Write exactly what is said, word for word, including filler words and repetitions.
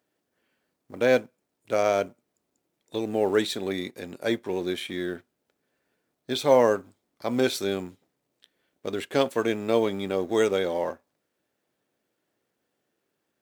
My dad died a little more recently in April of this year. It's hard. I miss them. But there's comfort in knowing, you know, where they are.